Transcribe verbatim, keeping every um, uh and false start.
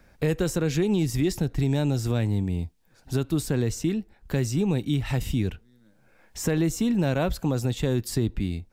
Это сражение известно тремя названиями – Зату-Салясиль, Казима и Хафир. Салясиль на арабском означают «цепи»,